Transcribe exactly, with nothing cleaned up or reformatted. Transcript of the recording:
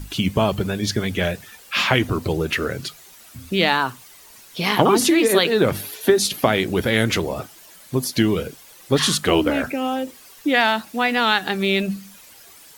keep up, and then he's going to get hyper belligerent. Yeah. Yeah. I want to see like in a fist fight with Angela. Let's do it. Let's just go oh there. Oh my God. Yeah. Why not? I mean,